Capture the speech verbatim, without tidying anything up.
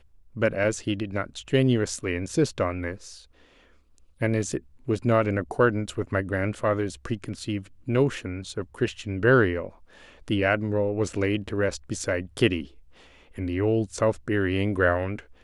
But as he did not strenuously insist on this, and as it was not in accordance with my grandfather's preconceived notions of Christian burial, the Admiral was laid to rest beside Kitty, in the old South burying ground,